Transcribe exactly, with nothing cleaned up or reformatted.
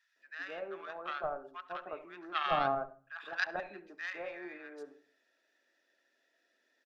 ابتدائي إن هو يطلع الفترة دي ويطلع رحلات الابتدائي